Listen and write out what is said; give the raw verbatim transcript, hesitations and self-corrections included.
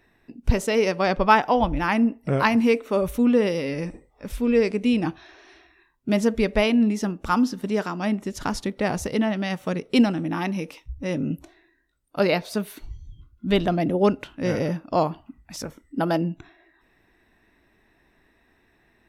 passage, hvor jeg er på vej over min egen, ja. egen hæk for fulde, fulde gardiner. Men så bliver banen ligesom bremset, fordi jeg rammer ind i det træstykke der, og så ender det med, at jeg får det ind under min egen hæk. Øhm, og ja, så vælter man jo rundt, ja. øh, og altså, når man